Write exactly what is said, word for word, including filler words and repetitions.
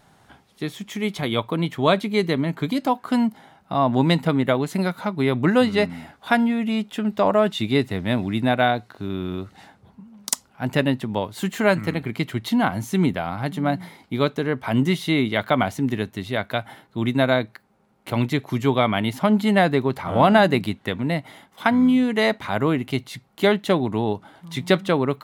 이제 수출이 자, 여건이 좋아지게 되면 그게 더 큰 어, 모멘텀이라고 생각하고요. 물론 이제 음. 환율이 좀 떨어지게 되면 우리나라 그 한테는 좀 뭐 수출한테는 음. 그렇게 좋지는 않습니다. 하지만 이것들을 반드시 아까 말씀드렸듯이 아까 우리나라 경제 구조가 많이 선진화되고 다원화되기 때문에 환율에 바로 이렇게 직결적으로 직접적으로